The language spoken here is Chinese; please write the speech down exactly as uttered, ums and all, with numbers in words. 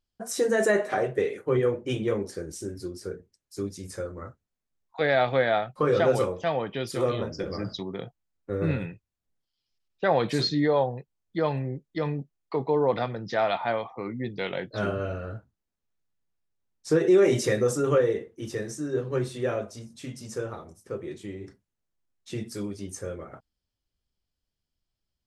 现在在台北会用应用程式租车租机车吗？会啊会啊，会有那种像我像我就是用应用程式租的，嗯，嗯像我就是用用用 Gogoro 他们家的，还有和运的来租。呃，所以因为以前都是会，以前是会需要机去机车行特别去去租机车嘛，